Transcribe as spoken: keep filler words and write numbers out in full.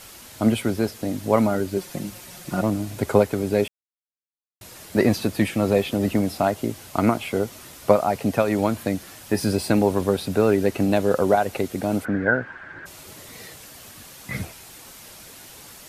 I'm just resisting. What am I resisting? I don't know. The collectivization, the institutionalization of the human psyche? I'm not sure. But I can tell you one thing. This is a symbol of reversibility. They can never eradicate the gun from the earth.